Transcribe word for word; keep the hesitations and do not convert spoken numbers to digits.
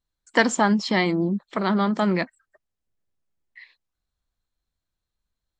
Mister Sunshine. Pernah nonton nggak?